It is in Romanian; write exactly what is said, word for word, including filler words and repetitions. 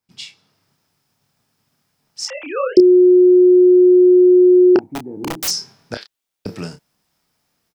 Serios. De râs, dar de plâns.